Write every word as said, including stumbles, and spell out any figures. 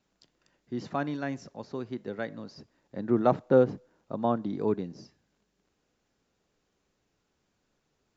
his funny lines also hit the right notes and drew laughter among the audience